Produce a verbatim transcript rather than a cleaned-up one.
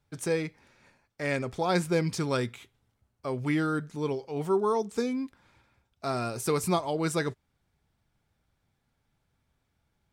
should say, and applies them to like a weird little overworld thing. Uh, so it's not always like a